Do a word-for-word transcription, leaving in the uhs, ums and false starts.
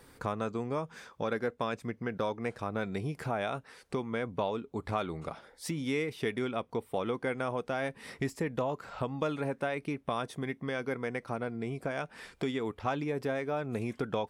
खाना दूंगा और अगर पाँच मिनट में डॉग ने खाना नहीं खाया तो मैं बाउल उठा लूँगा। सी ये शेड्यूल आपको फॉलो करना होता है। इससे डॉग हम्बल रहता है कि पाँच मिनट में अगर मैंने खाना नहीं खाया तो ये उठा लिया जाएगा, नहीं तो डॉग